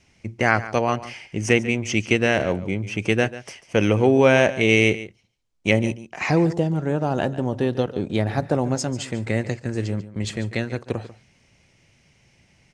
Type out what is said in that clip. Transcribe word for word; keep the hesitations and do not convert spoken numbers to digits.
بتاعك طبعا ازاي بيمشي كده او بيمشي كده. فاللي هو إيه، يعني حاول تعمل رياضة على قد ما تقدر. يعني حتى لو مثلا مش في امكانياتك تنزل جيم، مش في امكانياتك تروح